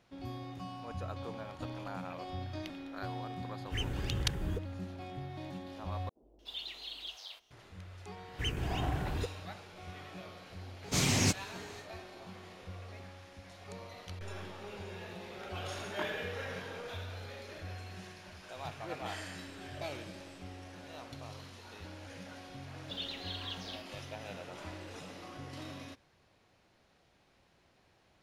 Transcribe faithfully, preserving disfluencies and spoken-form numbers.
Mojok Agung yang terkenal Rawon terasa sama apa? Sama, sama. Tahu ini. Ini apa? Ini apa?